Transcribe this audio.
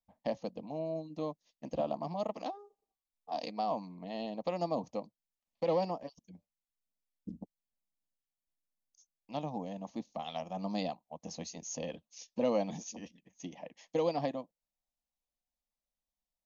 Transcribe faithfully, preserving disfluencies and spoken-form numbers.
Jefes de mundo, entrar a la mazmorra, pero ah, ahí más o menos, pero no me gustó. Pero bueno, este, no lo jugué, no fui fan, la verdad no me llamó, te soy sincero. Pero bueno, sí, sí, Jairo. Pero bueno, Jairo,